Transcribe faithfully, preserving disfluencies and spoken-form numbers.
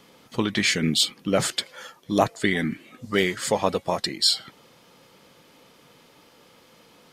Politicians left Latvian Way for other parties.